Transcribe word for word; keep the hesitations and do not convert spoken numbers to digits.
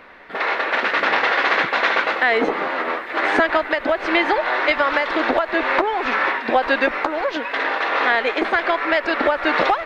Allez, cinquante mètres droite maison et vingt mètres droite plonge. Droite de plonge. Allez, et cinquante mètres droite trois.